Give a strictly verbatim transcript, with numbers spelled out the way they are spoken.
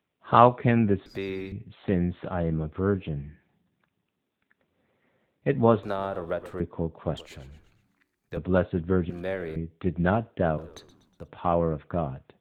How can this be, since I am a virgin? It was not a rhetorical question. The Blessed Virgin Mary did not doubt the power of God.